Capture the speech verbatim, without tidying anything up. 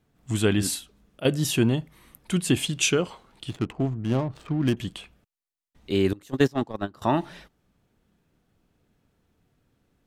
vous allez additionner toutes ces features qui se trouvent bien sous l'Epic. Et donc si on descend encore d'un cran,